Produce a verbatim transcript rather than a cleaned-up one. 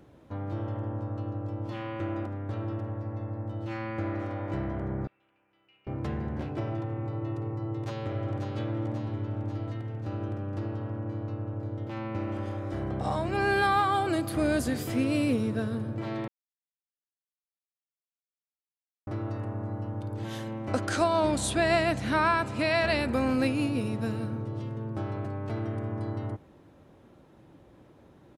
All alone it was a fever, a cold sweat, hot-headed believer.